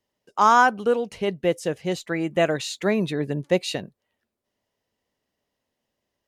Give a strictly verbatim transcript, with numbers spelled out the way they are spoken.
odd little tidbits of history that are stranger than fiction.